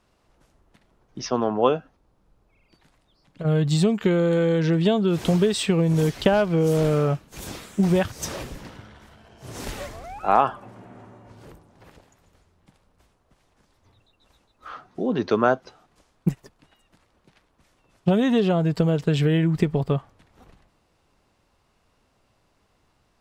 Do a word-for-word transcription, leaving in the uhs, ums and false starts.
Ils sont nombreux. Euh, disons que je viens de tomber sur une cave euh, ouverte. Ah. Oh, des tomates. J'en ai déjà hein, des tomates, je vais les looter pour toi.